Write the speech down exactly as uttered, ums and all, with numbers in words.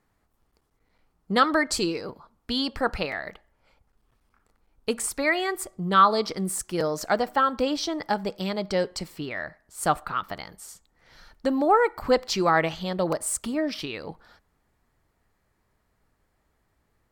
Number two, be prepared. Experience, knowledge, and skills are the foundation of the antidote to fear, self-confidence. The more equipped you are to handle what scares you,